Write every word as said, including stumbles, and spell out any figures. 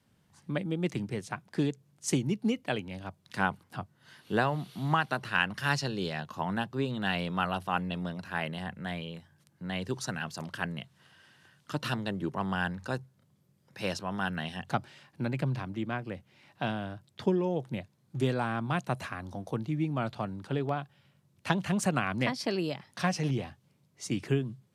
ไม่ไม่ไม่ถึงเพจสามคือสี่นิดๆอะไรอย่างเงี้ยครับครับครับแล้วมาตรฐานค่าเฉลี่ยของนักวิ่งในมาราธอนในเมืองไทยเนี่ยฮะในในทุกสนามสำคัญเนี่ยเขาทำกันอยู่ประมาณก็เพจประมาณไหนฮะครับนั่นเป็นคำถามดีมากเลยทั่วโลกเนี่ยเวลามาตรฐานของคนที่วิ่งมาราธอนเขาเรียกว่าทั้งทั้งสนามเนี่ยค่าเฉลี่ยค่าเฉลี่ยสี่ครึ่ง